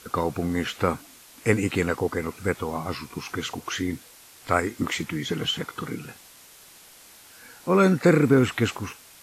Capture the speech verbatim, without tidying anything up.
kaupungista. En ikinä kokenut vetoa asutuskeskuksiin tai yksityiselle sektorille. Olen terveyskeskus